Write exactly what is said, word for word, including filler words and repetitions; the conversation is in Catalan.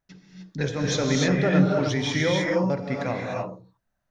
Des d'on s'alimenten en posició vertical.